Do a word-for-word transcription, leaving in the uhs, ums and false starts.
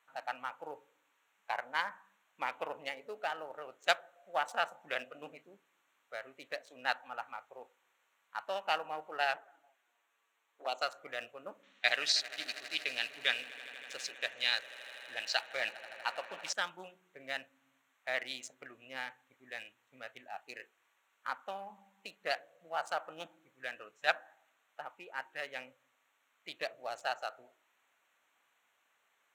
katakan makruh. Karena makruhnya itu kalau Rajab puasa sebulan penuh itu baru tidak sunat, malah makruh. Atau kalau mau pula puasa sebulan penuh harus diikuti dengan bulan sesudahnya, bulan Sya'ban, ataupun disambung dengan hari sebelumnya di bulan Jumadil Akhir. Atau tidak puasa penuh di bulan Rajab, tapi ada yang tidak puasa satu